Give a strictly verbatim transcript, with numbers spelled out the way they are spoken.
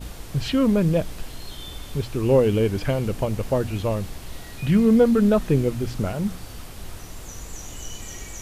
Monsieur Manette." Mister Lorry laid his hand upon Defarge's arm. "Do you remember nothing of this man?"